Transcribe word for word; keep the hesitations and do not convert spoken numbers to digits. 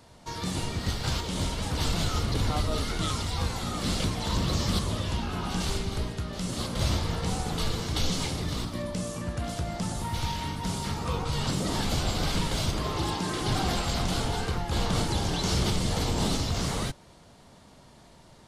To cover the team.